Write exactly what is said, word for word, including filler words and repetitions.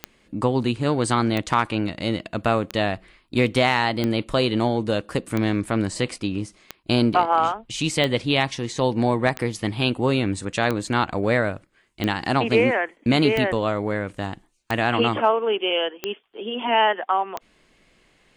Goldie Hill was on there talking in, about uh, your dad, and they played an old uh, clip from him from the sixties, and uh-huh. she said that he actually sold more records than Hank Williams, which I was not aware of, and I, I don't he think did. many he people did. are aware of that. I, I don't he know. He totally did. He he had um